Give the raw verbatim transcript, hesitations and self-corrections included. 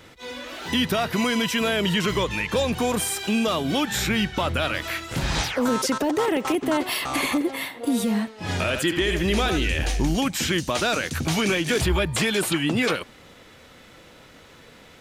Итак, мы начинаем ежегодный конкурс на лучший подарок. Лучший подарок – это я. А теперь внимание! Лучший подарок вы найдете в отделе сувениров